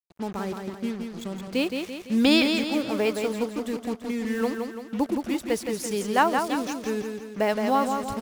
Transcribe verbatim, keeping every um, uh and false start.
On parlait de contenu, vous en doutez, mais du coup on va être sur beaucoup de contenu long, beaucoup plus, parce que c'est là aussi où je peux, bah, moi, vous